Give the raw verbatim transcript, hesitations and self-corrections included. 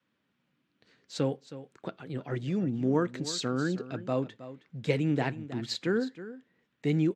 So, so you know, are you more concerned about getting that booster than you